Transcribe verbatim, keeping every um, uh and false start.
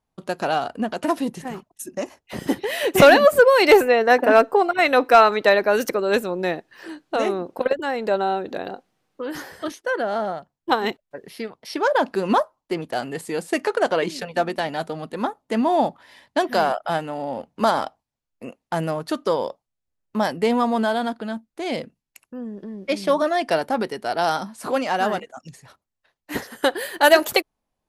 だから、なんか食べてたんではい。すね。それもすごいですね。なんか学校ないのか、みたいな感じってことですもんね。多ね。分、来れないんだな、みたいな。そそしたら、なんはい。かし、しばらく待ってみたんですよ。せっかくだから一緒に食べたいなと思って待っても、なんはい。か、あの、まあ、んあの、ちょっと、まあ、電話も鳴らなくなって、うんうんうで、しょうん。がないから食べてたら、そこに現はい。れたんですよ。あ、でも来て